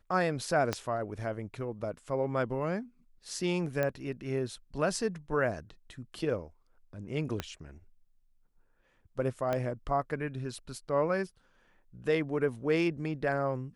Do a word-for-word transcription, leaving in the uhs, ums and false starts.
I am satisfied with having killed that fellow, my boy, seeing that it is blessed bread to kill an Englishman. But if I had pocketed his pistoles, they would have weighed me down